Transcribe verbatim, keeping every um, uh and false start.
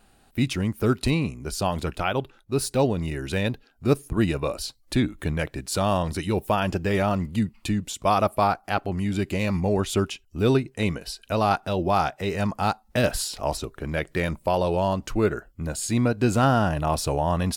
featuring thirteen. The songs are titled The Stolen Years and The Three of Us, two connected songs that you'll find today on YouTube, Spotify, Apple Music, and more. Search Lily Amos, L I L Y A M I S. Also connect and follow on Twitter, Nasima Design, also on Instagram.